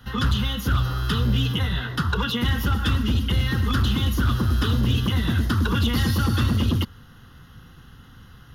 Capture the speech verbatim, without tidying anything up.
Put your hands up in the air. Put your hands up in the air. Put your hands up in the air. Put your hands up in the air.